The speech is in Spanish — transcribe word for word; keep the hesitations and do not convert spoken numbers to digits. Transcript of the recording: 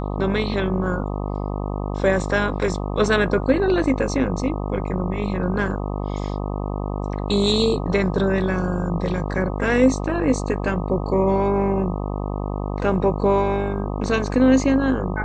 no me dijeron nada. Fue hasta, pues, o sea, me tocó ir a la citación, ¿sí? Porque no me dijeron nada. Y dentro de la, de la carta esta, este, tampoco, tampoco, o sea, es que no decía nada.